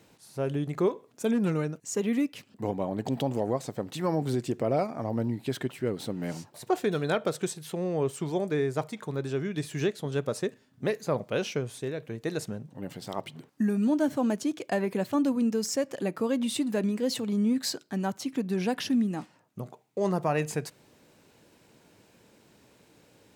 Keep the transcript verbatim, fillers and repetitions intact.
Salut Nico. Salut Nolwenn. Salut Luc. Bon bah on est content de vous revoir, ça fait un petit moment que vous étiez pas là. Alors Manu, qu'est-ce que tu as au sommaire ? C'est pas phénoménal parce que ce sont souvent des articles qu'on a déjà vus, des sujets qui sont déjà passés, mais ça n'empêche, c'est l'actualité de la semaine. On a fait ça rapide. Le monde informatique, avec la fin de Windows sept, la Corée du Sud va migrer sur Linux, un article de Jacques Cheminat. Donc on a parlé de cette